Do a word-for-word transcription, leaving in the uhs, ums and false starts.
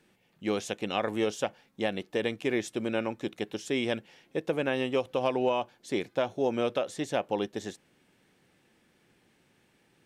Joissakin arvioissa jännitteiden kiristyminen on kytketty siihen, että Venäjän johto haluaa siirtää huomiota sisäpoliittisesta